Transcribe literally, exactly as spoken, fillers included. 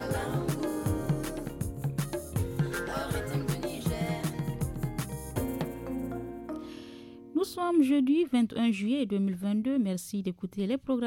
Nous sommes jeudi vingt et un juillet deux mille vingt-deux. Merci d'écouter les programmes.